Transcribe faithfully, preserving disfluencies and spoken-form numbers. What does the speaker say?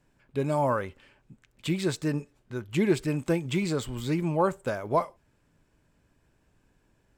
denarii. Jesus didn't, the Judas didn't think Jesus was even worth that. What?